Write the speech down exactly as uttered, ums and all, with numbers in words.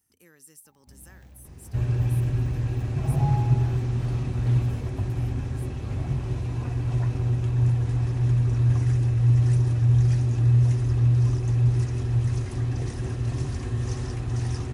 Irresistible desserts.